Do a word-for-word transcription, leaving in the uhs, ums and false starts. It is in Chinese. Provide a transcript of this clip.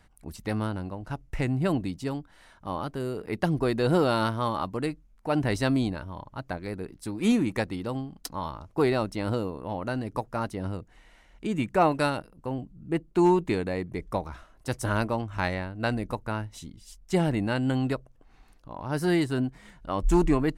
有一点啊，人讲较偏向伫种哦，啊，都会当过就好啊，吼，啊，无咧管太啥物啦，吼，啊，大家都自以为家己拢啊过了真好，哦，咱的国家真好，一直到甲讲要拄着来灭国啊，才知影讲系啊，咱的国家是遮尔啊软弱，哦，啊，所以时阵哦，主张要